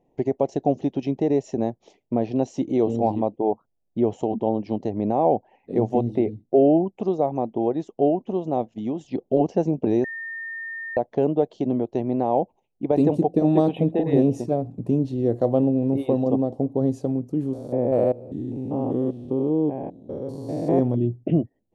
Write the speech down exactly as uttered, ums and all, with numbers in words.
Porque pode ser conflito de interesse, né? Imagina se eu sou um Entendi, armador e eu sou o dono de um terminal, eu vou ter entendi. outros armadores, outros navios de outras empresas atacando aqui no meu terminal e vai Tem ter um que pouco ter uma conflito de interesse. concorrência, entendi. Acaba não, não formando Isso. uma concorrência muito justa. É, e- é, ali.